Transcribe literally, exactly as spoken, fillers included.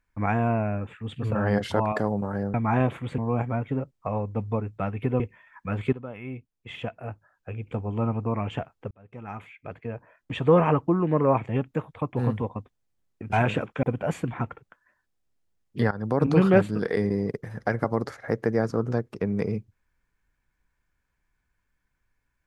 معايا فلوس مثلا معايا اه، شبكة ومعايا. معايا فلوس انا رايح معايا كده اه اتدبرت. بعد كده بعد كده بقى ايه الشقه، اجيب طب والله انا بدور على شقه، طب بعد كده العفش، بعد كده مش هدور على كله مره واحده، هي بتاخد خطوه مم. خطوه خطوه. معايا شقه انت بتقسم حاجتك. يعني برضو المهم يا اسطى، خل إيه، ارجع برضو في الحتة دي، عايز اقول لك ان ايه،